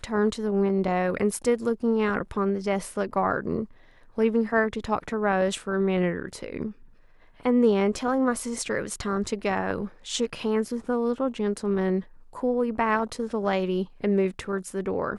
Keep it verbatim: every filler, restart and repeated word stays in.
turned to the window and stood looking out upon the desolate garden, leaving her to talk to Rose for a minute or two. And then, telling my sister it was time to go, shook hands with the little gentleman, coolly bowed to the lady, and moved towards the door.